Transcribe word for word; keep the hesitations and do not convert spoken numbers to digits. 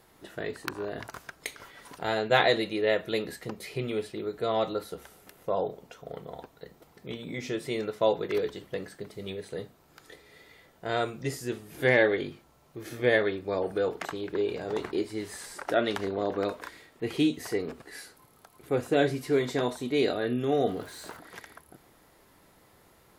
faces there. And that L E D there blinks continuously regardless of fault or not. It, you should have seen in the fault video, it just blinks continuously. Um, this is a very, very well built T V. I mean, it is stunningly well built. The heat sinks for a thirty-two inch L C D are enormous.